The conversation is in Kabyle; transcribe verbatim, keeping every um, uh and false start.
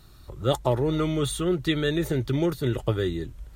D aqerru n umussu n timanit n Tmurt n Leqbayel.